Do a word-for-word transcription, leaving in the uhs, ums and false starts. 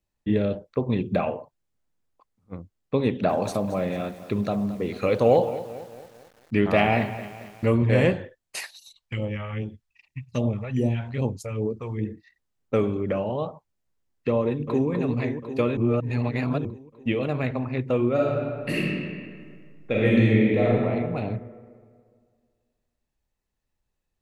Đi ờ, tốt nghiệp đậu. Ừ. Tốt nghiệp đậu xong rồi ờ, trung tâm bị khởi tố, điều tra, À, ngưng hết. ok. Trời ơi, xong rồi nó giam cái hồ sơ của tôi từ đó cho đến cuối năm hai cho đến theo hai mấy giữa năm hai không hai tư á. Tại vì điều tra cơ bản mà.